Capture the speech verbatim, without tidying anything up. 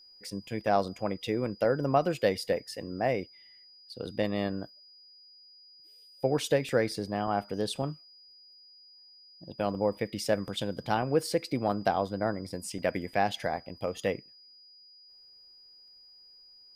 in two thousand twenty-two and third in the Mother's Day Stakes in May. So it's been in four stakes races now after this one. It's been on the board fifty-seven percent of the time with sixty-one thousand earnings in C W Fast Track and Post eight.